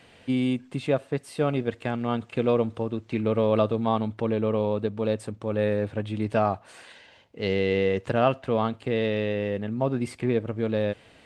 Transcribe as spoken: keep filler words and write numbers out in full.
ti, ti ci affezioni perché hanno anche loro un po' tutti il loro lato umano, un po' le loro debolezze, un po' le fragilità. E tra l'altro anche nel modo di scrivere proprio le